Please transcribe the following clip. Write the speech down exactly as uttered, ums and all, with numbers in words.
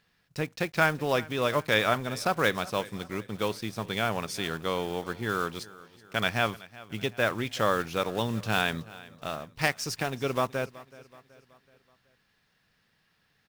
Take take time to like be like, okay, I'm gonna separate myself from the group and go see something I want to see, or go over here, or just kind of have you get that recharge, that alone time. Uh, PAX is kind of good about that.